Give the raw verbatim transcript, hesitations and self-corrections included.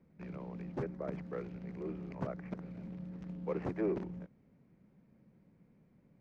You know, when he's been vice president, he loses an election. And what does he do?